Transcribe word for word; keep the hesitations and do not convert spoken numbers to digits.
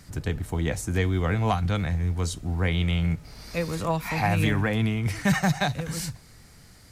The day before yesterday we were in London and it was raining. It was awful. Heavy here. raining. It was